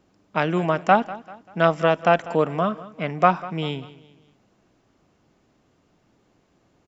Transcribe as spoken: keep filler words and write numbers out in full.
Alu matar, Navratan korma, and banh mi.